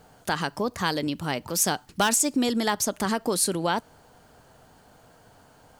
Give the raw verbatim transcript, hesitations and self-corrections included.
सप्ताहको थालनी भएको छ। वार्षिक मेलमिलाप सप्ताहको सुरुवात